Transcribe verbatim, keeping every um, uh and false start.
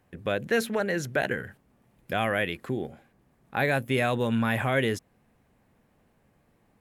but this one is better. Alrighty, cool. I got the album My Heart Is